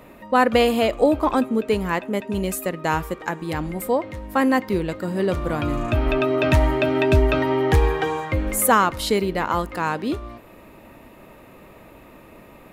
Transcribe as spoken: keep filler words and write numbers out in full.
waarbij hij ook een ontmoeting had met minister David Abiamofo van Natuurlijke Hulpbronnen. Saab Sherida Al-Kabi